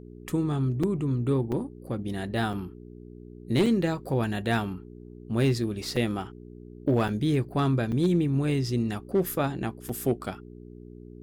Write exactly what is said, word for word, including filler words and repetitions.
tuma mdudu mdogo kwa binadamu. Nenda kwa wanadamu, mwezi ulisema, uambie kwamba mimi mwezi ninakufa na kufufuka.